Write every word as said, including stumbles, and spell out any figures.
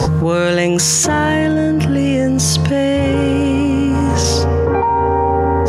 whirling silently in space.